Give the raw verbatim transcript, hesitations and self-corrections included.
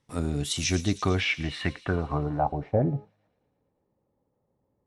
Euh, si je décoche les secteurs euh, La Rochelle,